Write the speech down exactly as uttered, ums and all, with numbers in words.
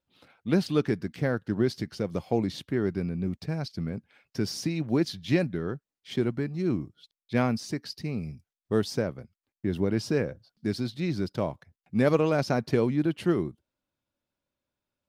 Let's look at the characteristics of the Holy Spirit in the New Testament to see which gender should have been used. John sixteen, verse seven. Here's what it says. This is Jesus talking. Nevertheless, I tell you the truth.